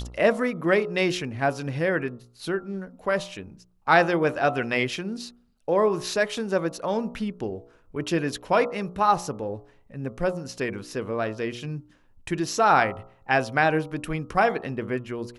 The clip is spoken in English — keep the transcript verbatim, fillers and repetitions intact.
Every great nation has inherited certain questions, either with other nations or with sections of its own people, which it is quite impossible, in the present state of civilization, to decide as matters between private individuals